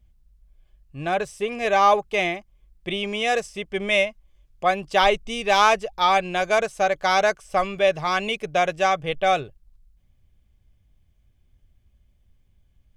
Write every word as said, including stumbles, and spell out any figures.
नरसिंह रावकेँ प्रीमियरशिपमे पंचायती राज आ नगर सरकारक संवैधानिक दर्जा भेटल।